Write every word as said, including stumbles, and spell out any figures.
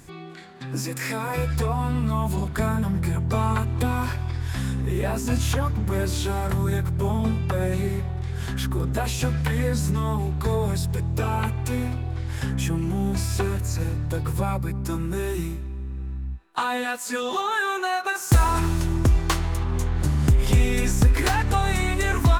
Зітхає тонно вулканом Карпата, язичок без жару, як Помпеї. Шкода, що пізно у когось питати, чому серце так вабить до неї. А я цілую небеса, її секретної нірвани.